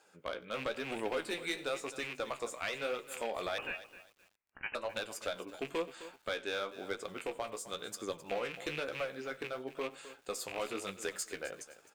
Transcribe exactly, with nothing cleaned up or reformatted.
Bei, ne, bei denen, wo wir heute hingehen, da ist das Ding, da macht das eine Frau alleine. Dann noch eine etwas kleinere Gruppe, bei der, wo wir jetzt am Mittwoch waren, das sind dann insgesamt neun Kinder immer in dieser Kindergruppe, das von heute sind sechs Kinder jetzt.